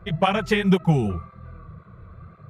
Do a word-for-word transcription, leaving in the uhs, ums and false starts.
పరిచేందుకు